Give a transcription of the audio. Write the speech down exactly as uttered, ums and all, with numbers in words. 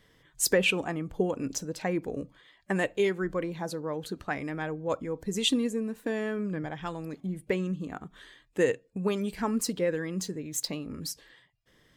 special and important to the table, and that everybody has a role to play, no matter what your position is in the firm, no matter how long that you've been here, that when you come together into these teams,